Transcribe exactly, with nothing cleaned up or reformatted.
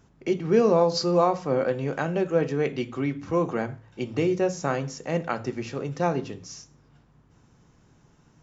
It will also offer a new undergraduate degree program in data science and artificial intelligence.